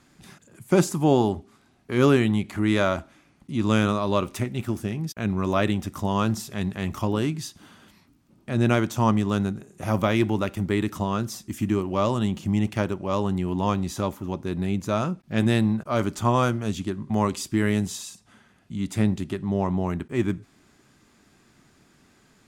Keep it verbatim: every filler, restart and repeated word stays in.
First of all, earlier in your career, you learn a lot of technical things and relating to clients and, and colleagues. And then over time, you learn that how valuable that can be to clients if you do it well and you communicate it well and you align yourself with what their needs are. And then over time, as you get more experience, you tend to get more and more into either